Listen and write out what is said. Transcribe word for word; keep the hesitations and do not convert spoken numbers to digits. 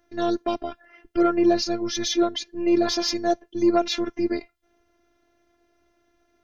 al papa, però ni les negociacions ni l'assassinat li van sortir bé.